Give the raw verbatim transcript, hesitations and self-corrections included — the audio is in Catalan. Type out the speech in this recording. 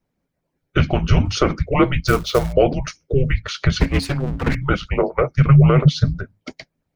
El conjunt s'articula mitjançant mòduls cúbics que segueixen un ritme esglaonat i regular ascendent.